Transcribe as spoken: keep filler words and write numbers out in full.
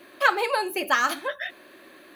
ทำให้มึงสิจ๊ะ